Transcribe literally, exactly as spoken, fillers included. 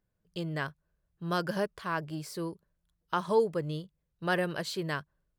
ꯏꯟꯅ ꯃꯒꯙ ꯊꯥꯒꯤꯁꯨ ꯑꯍꯧꯕꯅꯤ, ꯃꯔꯝ ꯑꯁꯤꯅ